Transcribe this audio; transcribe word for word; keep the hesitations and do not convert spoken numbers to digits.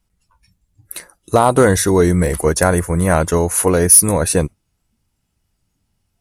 拉顿是位于美国加利福尼亚州弗雷斯诺县的一个非建制地区。